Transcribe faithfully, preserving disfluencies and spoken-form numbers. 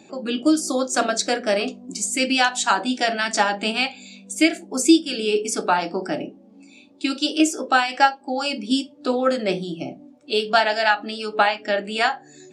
को बिल्कुल सोच समझकर करें। जिससे भी आप शादी करना चाहते हैं सिर्फ उसी के लिए इस उपाय को करें, क्योंकि इस उपाय का कोई भी तोड़ नहीं है। एक बार अगर आपने ये उपाय कर दिया